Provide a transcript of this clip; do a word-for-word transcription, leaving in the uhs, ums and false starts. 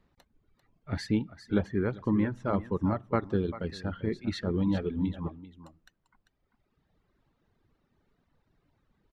Así, la ciudad comienza a formar parte del paisaje y se adueña del mismo.